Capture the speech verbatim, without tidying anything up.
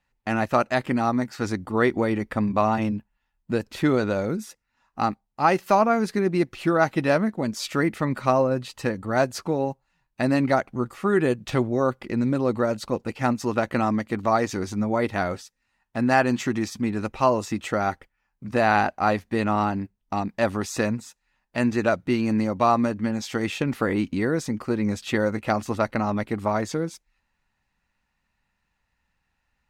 And I thought economics was a great way to combine the two of those. Um, I thought I was going to be a pure academic, went straight from college to grad school, and then got recruited to work in the middle of grad school at the Council of Economic Advisors in the White House. And that introduced me to the policy track that I've been on um, ever since. Ended up being in the Obama administration for eight years, including as chair of the Council of Economic Advisors.